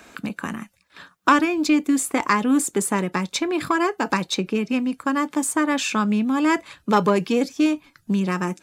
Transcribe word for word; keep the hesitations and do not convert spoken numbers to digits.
می کند. آرنج دوست عروس به سر بچه می خورد و بچه گریه می کند و سرش را می مالد و با گریه می رود